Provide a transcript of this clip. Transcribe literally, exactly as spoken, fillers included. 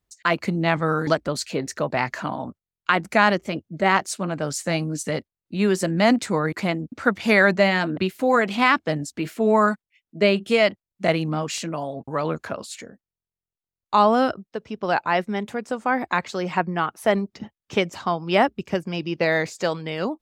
I could never let those kids go back home. I've got to think that's one of those things that you as a mentor can prepare them before it happens, before they get that emotional roller coaster. All of the people that I've mentored so far actually have not sent kids home yet because maybe they're still new.